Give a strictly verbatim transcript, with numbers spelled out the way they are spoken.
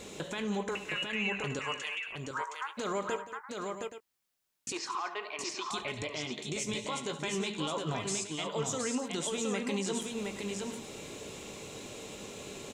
The fan motor, the fan motor, and the rotor, and the rotor, the rotor, the rotor is hardened and sticky at the end. This may cause the fan make loud noise, and also remove the swing mechanism.